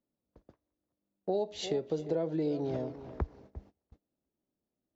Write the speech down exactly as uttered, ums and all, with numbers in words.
Общее поздравление